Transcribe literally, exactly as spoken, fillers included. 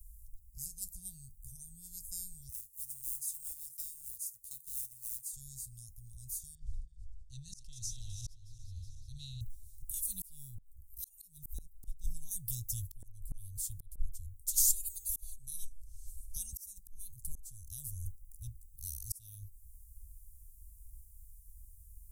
Is it like the whole horror movie thing, where like, or the monster movie thing, where it's the people are the monsters and not the monster? In this case, yeah, absolutely. I mean, even if you, I don't even think people who are guilty of terrible crimes should be tortured. Just shoot them in the head, man. I don't see the point of torture ever. It, uh, so.